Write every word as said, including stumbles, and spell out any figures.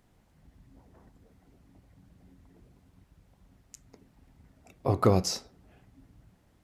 Oh Gott.